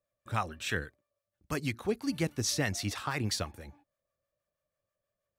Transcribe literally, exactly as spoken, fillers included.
collared shirt, but you quickly get the sense he's hiding something.